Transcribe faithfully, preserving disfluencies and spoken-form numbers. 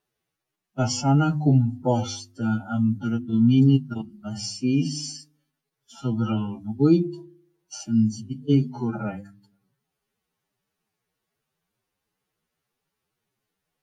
Façana composta amb predomini del massís sobre el buit, senzilla i correcta.